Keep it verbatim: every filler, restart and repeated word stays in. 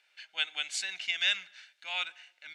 When, when sin came in, God